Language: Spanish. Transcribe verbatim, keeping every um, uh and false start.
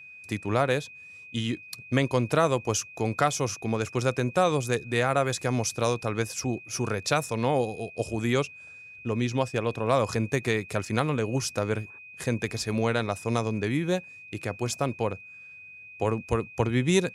titulares. Y me he encontrado pues, con casos como después de atentados de, de árabes que han mostrado tal vez su, su rechazo, ¿no? O, o judíos, lo mismo hacia el otro lado. Gente que, que al final no le gusta ver gente que se muera en la zona donde vive y que apuestan por, por, por, por vivir